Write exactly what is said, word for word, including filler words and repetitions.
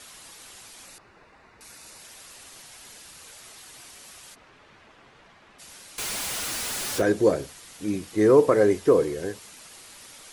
Tal cual. Y quedó para la historia, ¿eh?